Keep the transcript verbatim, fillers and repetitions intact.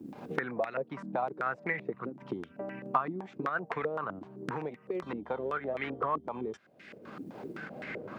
Film बाला की star cast ने शिकस्त की। आयुष्मान खुराना, भूमि पेडनेकर और यामी गौतम ने